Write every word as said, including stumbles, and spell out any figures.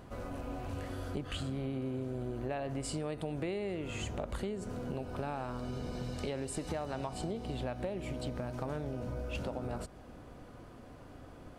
Et puis là, la décision est tombée, je ne suis pas prise. Donc là, il y a le C T R de la Martinique et je l'appelle, je lui dis bah, quand même, je te remercie.